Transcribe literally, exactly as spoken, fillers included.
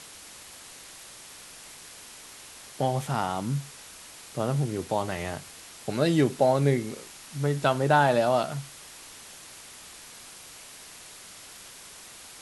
ปสามตอนนั้นผมอยู่ปไหนอ่ะผมน่าจะอยู่ปหนึ่งไม่จำไม่ได้แล้วอ่ะ